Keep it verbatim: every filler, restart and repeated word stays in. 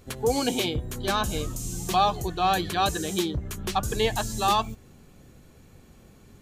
कौन है क्या है बाखुदा याद नहीं, अपने असलाफ